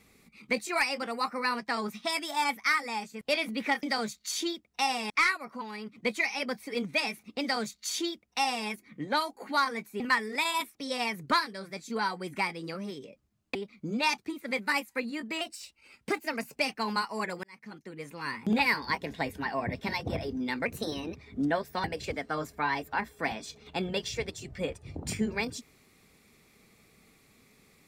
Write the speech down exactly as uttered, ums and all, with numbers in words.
that you are able to walk around with those heavy-ass eyelashes, it is because of those cheap-ass hour coin that you're able to invest in those cheap-ass, low-quality, my last-ass bundles that you always got in your head. Nat piece of advice for you, bitch. Put some respect on my order when I come through this line. Now I can place my order. Can I get a number ten? No salt. Make sure that those fries are fresh. And make sure that you put two ranch...